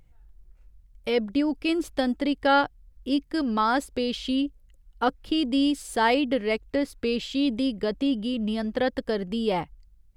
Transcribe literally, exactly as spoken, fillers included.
Abducens तंत्रिका इक मासपेशी अक्खी दी साइड रेक्टस पेशी दी गति गी नियंत्रत करदी ऐ।